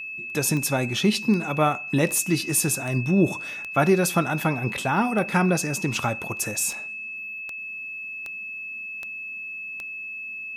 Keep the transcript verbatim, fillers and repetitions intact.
Das sind zwei Geschichten, aber letztlich ist es ein Buch. War dir das von Anfang an klar oder kam das erst im Schreibprozess?